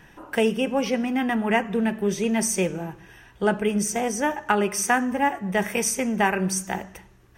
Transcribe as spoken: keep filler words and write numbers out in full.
caigué bojament enamorat d'una cosina seva, la princesa Alexandra de Hessen-Darmstadt.